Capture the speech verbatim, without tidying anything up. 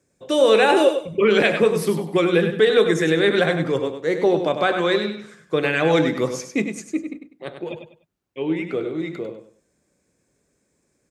todo dorado con, la- con su, con el pelo que se le ve blanco. Es como Papá Noel con anabólicos. Sí, sí. Lo ubico, lo ubico.